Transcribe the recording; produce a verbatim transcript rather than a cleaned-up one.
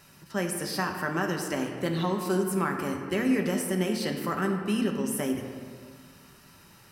Place to shop for Mother's Day, then Whole Foods Market. They're your destination for unbeatable savings.